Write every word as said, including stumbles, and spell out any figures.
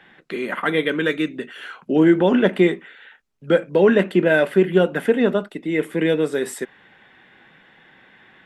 حاجه جميله جدا. وبقول لك ايه، ب- بقول لك ايه بقى، في رياض ده في رياضات كتير، في رياضه زي السباحه.